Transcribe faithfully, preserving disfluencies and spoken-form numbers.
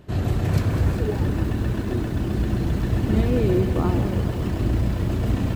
Hey, wow.